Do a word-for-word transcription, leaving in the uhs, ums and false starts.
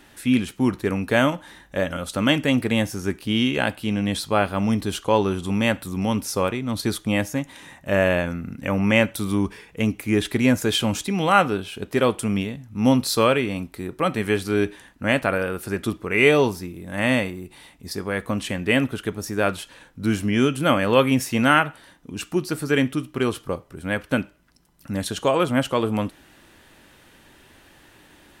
filhos por ter um cão, eles também têm crianças aqui, aqui neste bairro há muitas escolas do método Montessori, não sei se conhecem, é um método em que as crianças são estimuladas a ter autonomia, Montessori, em que, pronto, em vez de, não é, estar a fazer tudo por eles e, não é, e, e ser bem condescendente com as capacidades dos miúdos, não, é logo ensinar os putos a fazerem tudo por eles próprios, não é? Portanto, nestas escolas, não é, escolas Montessori,